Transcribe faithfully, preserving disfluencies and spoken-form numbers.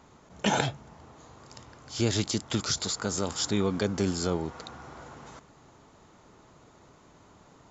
я же тебе только что сказал что его гадель зовут